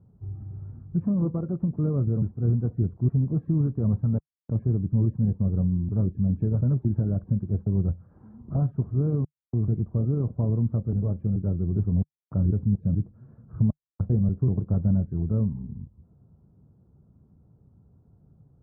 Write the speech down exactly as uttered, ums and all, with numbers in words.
ჩვენ ლაპარაკობთ კვლევაზე, რომ პრეზენტაციას გუშინ იყო სიუჟეტი ამასთან დაკავშირებით მოვისმენთ, მაგრამ რა ვიცი, მაინც შეგახსენებთ, ძირითადად აქცენტი კეთდებოდა პასუხზე, შეკითხვაზე, ხვალ რომ საპრეზიდენტო არჩევნები ტარდებოდეს, რომ კანდიდატს მისცემდით ხმასა იმაზე თუ როგორ გადანაწილდა